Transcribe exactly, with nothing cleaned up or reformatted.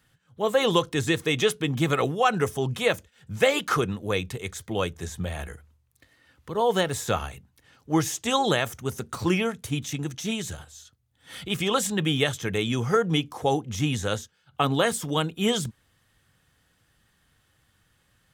Well, they looked as if they'd just been given a wonderful gift. They couldn't wait to exploit this matter. But all that aside, we're still left with the clear teaching of Jesus. If you listened to me yesterday, you heard me quote Jesus, "Unless one is